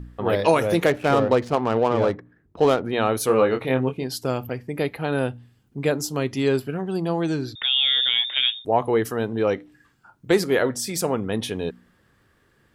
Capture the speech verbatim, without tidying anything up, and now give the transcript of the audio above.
I'm right, like, oh, I right, think I found sure. like something I want to yeah. like pull that. You know, I was sort of like, okay, I'm looking at stuff. I think I kind of I'm getting some ideas, but I don't really know where this is. Walk away from it and be like, basically, I would see someone mention it,